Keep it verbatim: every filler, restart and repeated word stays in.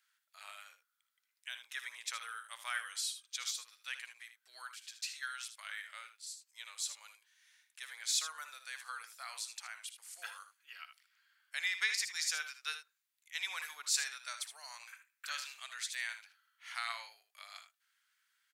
uh, and giving each other a virus just so that they can be bored to tears by, uh, you know, someone giving a sermon that they've heard a thousand times before. Yeah. And he basically said that anyone who would say that that's wrong doesn't understand how uh,